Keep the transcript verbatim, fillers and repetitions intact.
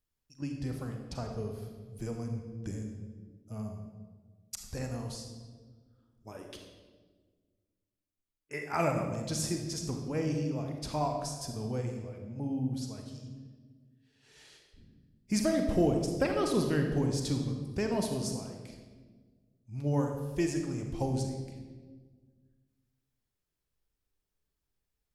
completely different type of villain than um, Thanos. Like, it, I don't know, man. Just his, just the way he like talks, to the way he like moves, like he he's very poised. Thanos was very poised too, but Thanos was like more physically imposing.